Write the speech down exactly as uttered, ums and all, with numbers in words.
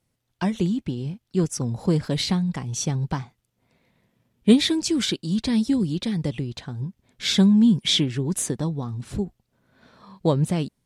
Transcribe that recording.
而离别又总会和伤感相伴。人生就是一站又一站的旅程，生命是如此的往复。我们在